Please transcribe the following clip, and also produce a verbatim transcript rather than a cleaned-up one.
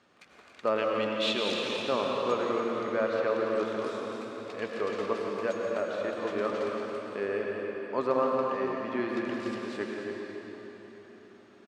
Daremin işi oldu. Tamam, böyle gördüğünüz gibi her şeyi alabiliyorsunuz. F dört'e basınca her şey oluyor. Ee, o zaman e, video izlediğiniz için teşekkür ederim.